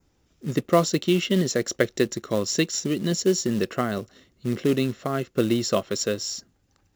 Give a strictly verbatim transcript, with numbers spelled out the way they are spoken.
The prosecution is expected to call six witnesses in the trial, including five Police officers.